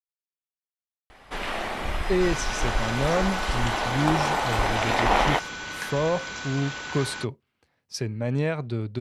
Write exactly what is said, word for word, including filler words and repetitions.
Et si c'est un homme, on utilise euh, des adjectifs fort ou costaud. C'est une manière de